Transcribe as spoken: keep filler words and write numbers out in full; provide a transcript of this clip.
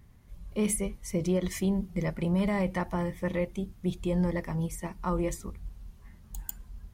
Ese sería el fin de la primera etapa de Ferretti vistiendo la camisa auriazul.